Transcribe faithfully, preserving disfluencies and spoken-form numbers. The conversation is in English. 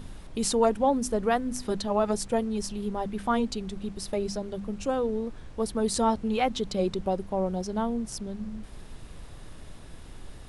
He saw at once that Ransford, however strenuously he might be fighting to keep his face under control, was most certainly agitated by the coroner's announcement.